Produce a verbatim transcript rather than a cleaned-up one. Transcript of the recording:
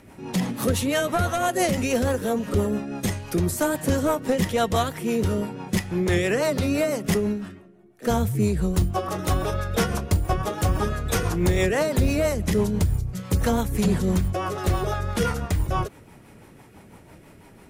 खुशियाँ भगा देंगी हर गम को, तुम साथ हो फिर क्या बाकी हो, मेरे लिए तुम काफी हो, मेरे लिए तुम काफी हो।